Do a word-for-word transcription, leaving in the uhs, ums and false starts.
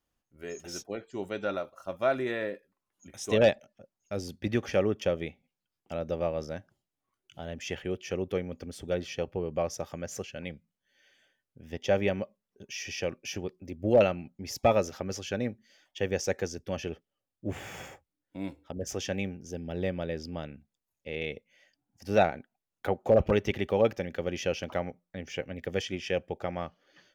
וזה פרויקט שהוא עובד עליו, חבל יהיה לקטוע. אז תראה, אז בדיוק שאלו את שווי על הדבר הזה, על ההמשכיות, שאלו אותו אם אתה מסוגל להישאר פה בברסה חמש עשרה שנים, וצ'אבי, שדיברו על המספר הזה חמש עשרה שנים, שווי עשה כזה תנועה של אוף, חמש עשרה שנים זה מלא מלא זמן, ואתה יודע, כל הפוליטיקלי קורקט, אני מקווה להישאר שם כמה, אני מקווה להישאר פה כמה